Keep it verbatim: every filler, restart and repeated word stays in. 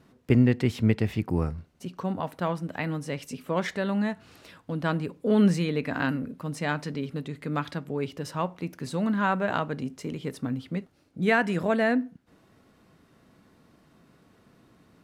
Binde dich mit der Figur. Ich komme auf tausendeinundsechzig Vorstellungen und dann die unzählige an Konzerte, die ich natürlich gemacht habe, wo ich das Hauptlied gesungen habe, aber die zähle ich jetzt mal nicht mit. Ja, die Rolle